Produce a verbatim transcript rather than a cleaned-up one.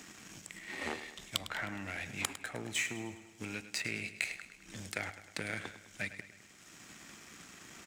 your camera, and your cold shoe will take adapter like